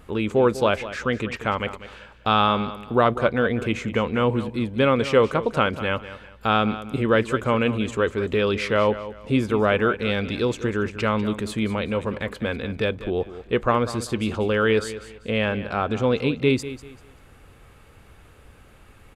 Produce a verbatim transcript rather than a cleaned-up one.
forward slash shrinkage comic. Um, Rob Kuttner, in case you don't know, who's, he's been on the show a couple times now. Um, he writes for Conan. He used to write for The Daily Show. He's the writer, and the illustrator is John Lucas, who you might know from X-Men and Deadpool. It promises to be hilarious, and uh, there's only eight days